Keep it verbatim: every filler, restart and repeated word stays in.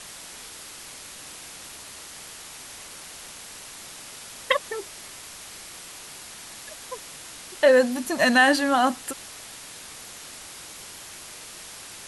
Evet, bütün enerjimi attım.